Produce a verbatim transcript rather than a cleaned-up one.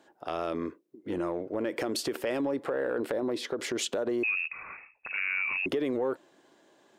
Um, you know, when it comes to family prayer and family scripture study, getting work